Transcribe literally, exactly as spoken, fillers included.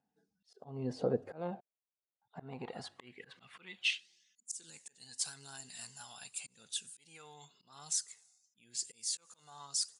It's only a solid color. I make it as big as my footage. It's selected in the timeline, and now I can go to video, mask, use a circle mask,